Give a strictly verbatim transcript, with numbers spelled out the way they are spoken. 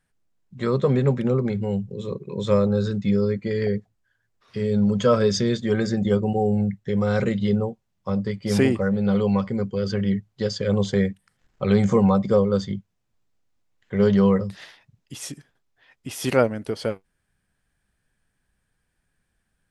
Yo también opino lo mismo, o sea, o sea, en el sentido de que eh, muchas veces yo le sentía como un tema de relleno antes que Sí, enfocarme en algo más que me pueda servir, ya sea, no sé, algo de informática o algo así, creo yo, ¿verdad? y sí, y sí realmente, o sea,